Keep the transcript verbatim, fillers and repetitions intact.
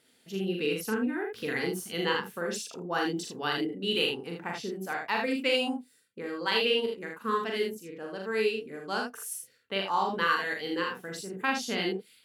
judging you based on your appearance in that first one-to-one meeting. Impressions are everything. Your lighting, your confidence, your delivery, your looks, they all matter in that first impression.